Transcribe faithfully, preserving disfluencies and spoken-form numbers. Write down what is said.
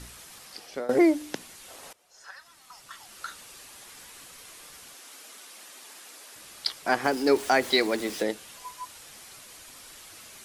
Sorry? I had no idea what you said.